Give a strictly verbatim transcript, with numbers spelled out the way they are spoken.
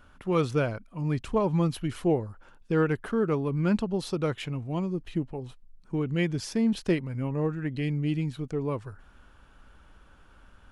'Twas that, only twelve months before, there had occurred a lamentable seduction of one of the pupils, who had made the same statement in order to gain meetings with her lover.